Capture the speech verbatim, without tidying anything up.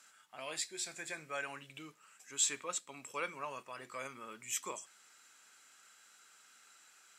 Alors est-ce que Saint-Etienne va aller en Ligue deux? Je sais pas, c'est pas mon problème, là on va parler quand même euh, du score.